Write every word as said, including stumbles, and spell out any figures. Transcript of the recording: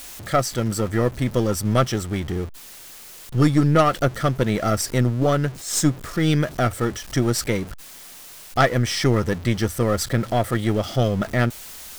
customs of your people as much as we do, will you not accompany us in one supreme effort to escape? I am sure that Dejathoras can offer you a home and